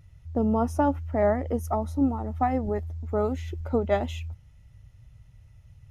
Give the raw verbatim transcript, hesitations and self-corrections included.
The Musaf prayer is also modified with Rosh Chodesh.